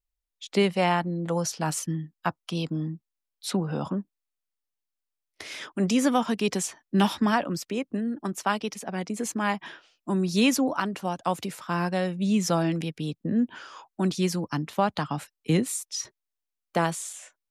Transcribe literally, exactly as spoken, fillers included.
Still werden, loslassen, abgeben, zuhören. Und diese Woche geht es nochmal ums Beten. Und zwar geht es aber dieses Mal um Jesu Antwort auf die Frage, wie sollen wir beten? Und Jesu Antwort darauf ist, dass